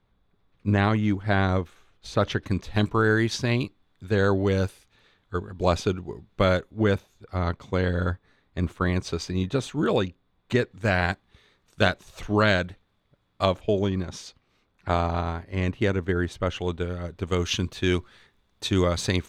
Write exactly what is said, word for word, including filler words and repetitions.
now you have such a contemporary saint there with, or blessed, but with uh, Clare and Francis, and you just really get that that thread of holiness. Uh, and he had a very special de- devotion to to uh, Saint